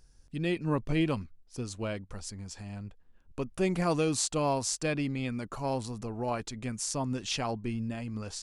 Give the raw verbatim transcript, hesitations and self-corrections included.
"You needn't repeat 'em," says Wegg, pressing his hand. "But think how those stars steady me in the cause of the right against some that shall be nameless.